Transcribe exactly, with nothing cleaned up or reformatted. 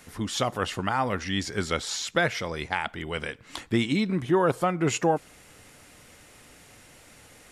who suffers from allergies is especially happy with it. The Eden Pure Thunderstorm